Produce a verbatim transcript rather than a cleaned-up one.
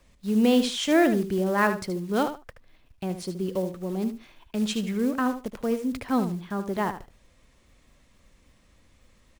"You may surely be allowed to look," answered the old woman, and she drew out the poisoned comb and held it up.